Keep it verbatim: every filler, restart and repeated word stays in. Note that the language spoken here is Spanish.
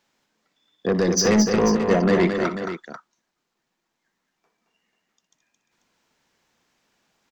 desde el centro de América.